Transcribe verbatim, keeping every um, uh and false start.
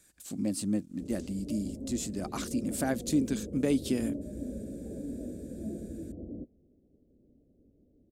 Voor mensen met, ja, die, die tussen de achttien en vijfentwintig een beetje